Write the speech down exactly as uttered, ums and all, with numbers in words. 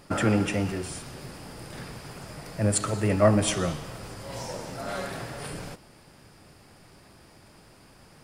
tuning changes. And it's called The Enormous Room.